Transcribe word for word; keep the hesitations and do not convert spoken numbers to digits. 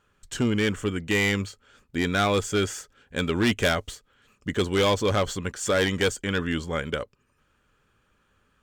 tune in for the games, the analysis, and the recaps, because we also have some exciting guest interviews lined up.